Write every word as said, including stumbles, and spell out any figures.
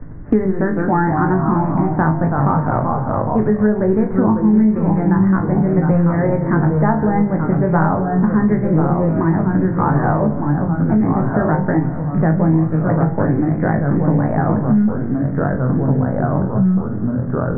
to the search warrant on a home in South Lake Tahoe. It was related to a home invasion that happened in the Bay Area town of Dublin, which is about one hundred eighty-eight miles from Tahoe. And then just for reference, Dublin is like a forty minute drive from Vallejo.